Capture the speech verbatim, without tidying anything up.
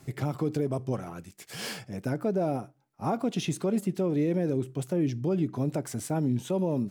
kako treba poraditi. E, tako da, ako ćeš iskoristiti to vrijeme da uspostaviš bolji kontakt sa samim sobom,